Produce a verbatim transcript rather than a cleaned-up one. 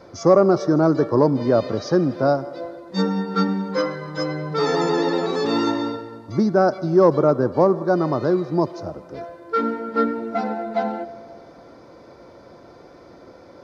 Emisora Nacional de Colombia presenta Vida y obra de Wolfgang Amadeus Mozart.